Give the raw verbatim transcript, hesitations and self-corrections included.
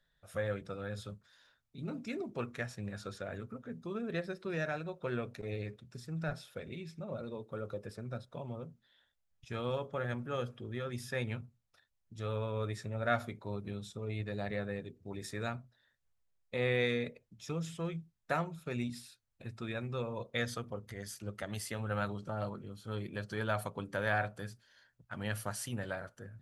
feo y todo eso. Y no entiendo por qué hacen eso. O sea, yo creo que tú deberías estudiar algo con lo que tú te sientas feliz, ¿no? Algo con lo que te sientas cómodo. Yo, por ejemplo, estudio diseño. Yo diseño gráfico, yo soy del área de, de publicidad. Eh, yo soy tan feliz estudiando eso porque es lo que a mí siempre me ha gustado. Yo soy, le estudio en la Facultad de Artes. A mí me fascina el arte.